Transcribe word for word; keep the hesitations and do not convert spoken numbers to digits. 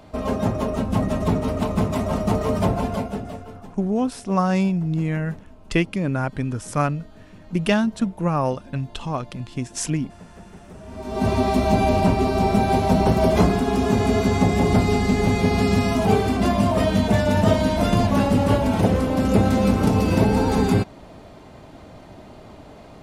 who was lying near taking a nap in the sun, began to growl and talk in his sleep.